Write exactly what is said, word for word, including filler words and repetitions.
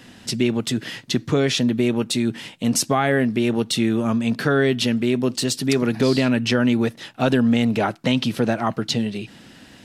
to be able to to push and to be able to inspire and be able to um, encourage and be able just to be able to go down a journey with other men, God. Thank you for that opportunity.